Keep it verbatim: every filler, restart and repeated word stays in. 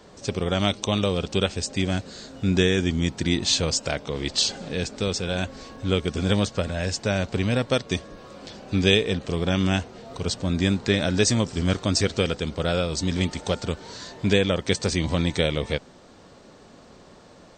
Este programa con la obertura festiva de Dmitri Shostakovich. Esto será lo que tendremos para esta primera parte del programa correspondiente al décimo primer concierto de la temporada dos mil veinticuatro de la Orquesta Sinfónica de la U G E D.